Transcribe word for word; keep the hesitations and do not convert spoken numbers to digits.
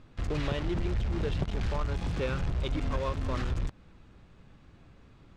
Und mein Lieblingsstuhl, der steht hier vorne, ist der Eddy Power von